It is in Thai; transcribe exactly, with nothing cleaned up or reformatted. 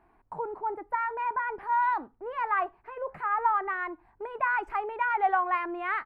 คุณควรจะจ้างแม่บ้านเพิ่มนี่อะไรให้ลูกค้ารอนานไม่ได้ใช้ไม่ได้เลยโรงแรมเนี้ย